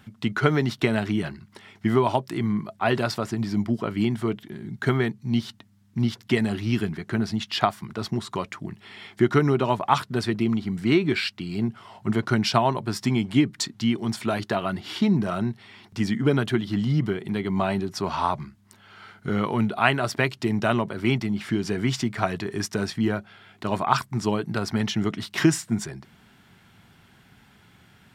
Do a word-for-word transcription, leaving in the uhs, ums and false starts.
die können wir nicht generieren. Wie wir überhaupt eben all das, was in diesem Buch erwähnt wird, können wir nicht nicht generieren. Wir können es nicht schaffen. Das muss Gott tun. Wir können nur darauf achten, dass wir dem nicht im Wege stehen, und wir können schauen, ob es Dinge gibt, die uns vielleicht daran hindern, diese übernatürliche Liebe in der Gemeinde zu haben. Und ein Aspekt, den Dunlop erwähnt, den ich für sehr wichtig halte, ist, dass wir darauf achten sollten, dass Menschen wirklich Christen sind.